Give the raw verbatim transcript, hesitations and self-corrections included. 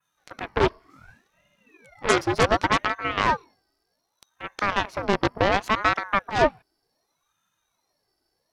langsung dibuka.